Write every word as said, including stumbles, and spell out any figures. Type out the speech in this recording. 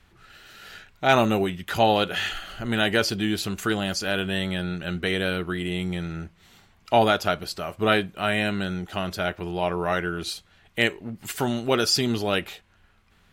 I don't know what you'd call it. I mean, I guess I do some freelance editing and, and beta reading and all that type of stuff. But I, I am in contact with a lot of writers. And from what it seems like,